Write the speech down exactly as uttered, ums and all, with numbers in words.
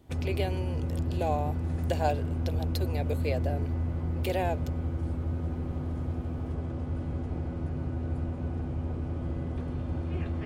Verkligen la det här, de här tunga beskeden, grävde.